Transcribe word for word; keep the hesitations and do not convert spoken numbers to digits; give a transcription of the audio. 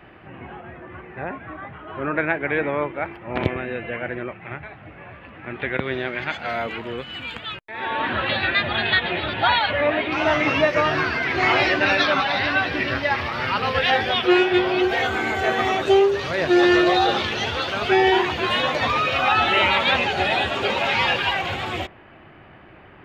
हाँ नोडे ना गाड़ी दो का जगह रे ñolok kana ante गाड़ी ᱵᱟᱹᱧ ᱧᱟᱢᱮ ᱦᱟᱸᱜ ᱵᱩᱨᱩ